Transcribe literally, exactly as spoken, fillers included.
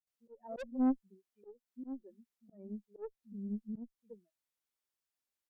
The album features Susan playing fourteen instruments.